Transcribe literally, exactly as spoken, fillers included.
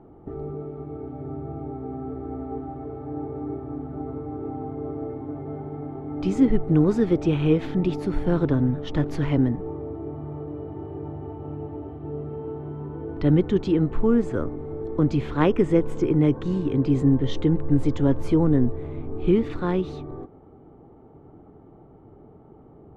Diese Hypnose wird dir helfen, dich zu fördern, statt zu hemmen. Damit du die Impulse und die freigesetzte Energie in diesen bestimmten Situationen hilfreich